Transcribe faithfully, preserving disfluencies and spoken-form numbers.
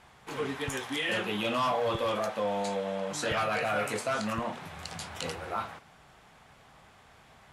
Posiciones bien. Pero que yo no hago todo el rato segada cada vez que estás, no, no. Es verdad.